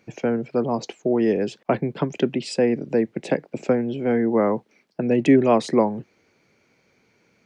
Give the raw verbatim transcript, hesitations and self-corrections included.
phone for the last four years, I can comfortably say that they protect the phones very well, and they do last long.